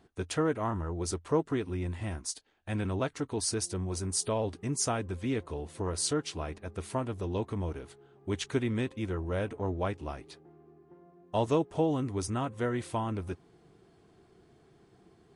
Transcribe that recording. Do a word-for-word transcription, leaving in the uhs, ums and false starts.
the turret armor was appropriately enhanced, and an electrical system was installed inside the vehicle for a searchlight at the front of the locomotive, which could emit either red or white light. Although Poland was not very fond of the